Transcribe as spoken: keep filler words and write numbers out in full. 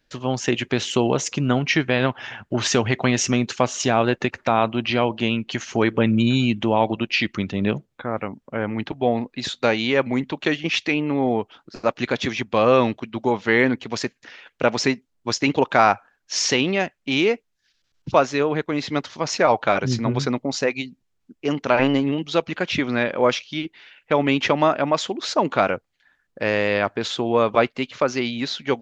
vão ser de pessoas que não tiveram o seu reconhecimento facial detectado de alguém que foi banido, algo do tipo, entendeu? Cara, é muito bom. Isso daí é muito o que a gente tem nos aplicativos de banco, do governo, que você, para você, você tem que colocar senha e fazer o reconhecimento facial, cara. Senão Uhum. você não consegue entrar em nenhum dos aplicativos, né? Eu acho que realmente é uma, é uma solução, cara. É, a pessoa vai ter que fazer isso de